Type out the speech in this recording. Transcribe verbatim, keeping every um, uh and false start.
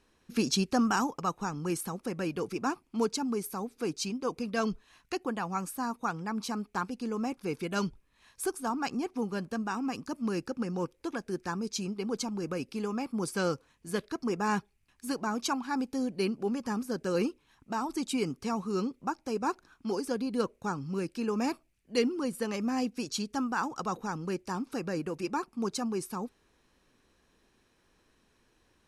Vị trí tâm bão ở vào khoảng mười sáu phẩy bảy độ Vĩ Bắc, một trăm mười sáu phẩy chín độ Kinh Đông, cách quần đảo Hoàng Sa khoảng năm trăm tám mươi ki lô mét về phía đông. Sức gió mạnh nhất vùng gần tâm bão mạnh cấp mười, cấp mười một, tức là từ tám mươi chín đến một trăm mười bảy ki lô mét một giờ, giật cấp mười ba. Dự báo trong hai mươi tư đến bốn mươi tám giờ tới, bão di chuyển theo hướng Bắc Tây Bắc, mỗi giờ đi được khoảng mười ki lô mét. Đến mười giờ ngày mai, vị trí tâm bão ở vào khoảng mười tám phẩy bảy độ Vĩ Bắc, một trăm mười sáu